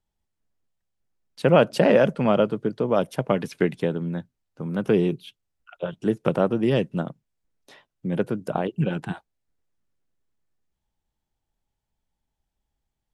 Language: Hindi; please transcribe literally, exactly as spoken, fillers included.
चलो अच्छा है यार तुम्हारा, तो फिर तो अच्छा पार्टिसिपेट किया तुमने। तुमने तो ये एटलीस्ट बता तो दिया इतना। मेरा तो आ ही नहीं रहा था।